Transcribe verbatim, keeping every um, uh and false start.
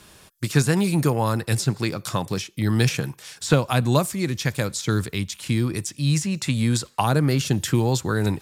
because then you can go on and simply accomplish your mission. So I'd love for you to check out Serve H Q. It's easy to use automation tools. We're in an